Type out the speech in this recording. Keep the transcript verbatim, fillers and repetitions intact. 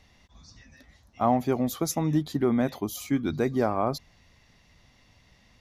À environ soixante-dix kilomètres au sud d'Aguiara se trouve le cratère Io.